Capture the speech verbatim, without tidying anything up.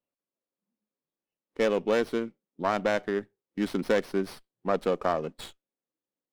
Caleb Blazer, linebacker, Houston, Texas, Martell College.